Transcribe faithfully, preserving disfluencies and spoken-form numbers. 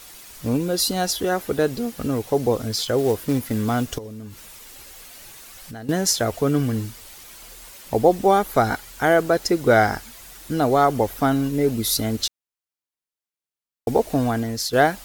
Nwomasua dadaw na ɔrekɔbɔ nsra wɔ mfimfini mantɔw no mu. Na ne nsrakɔ no mu no, ɔbɛbɔ afa Arabategua na wabɔ fan n'abusua nkyɛn. Ɔbɛkɔnwna nsra